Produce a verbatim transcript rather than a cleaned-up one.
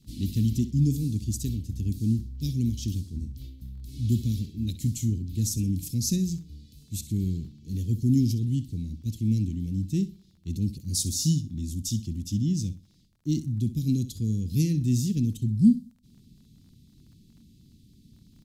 Les qualités innovantes de Christelle ont été reconnues par le marché japonais, de par la culture gastronomique française, puisqu'elle est reconnue aujourd'hui comme un patrimoine de l'humanité, et donc associe les outils qu'elle utilise, et de par notre réel désir et notre goût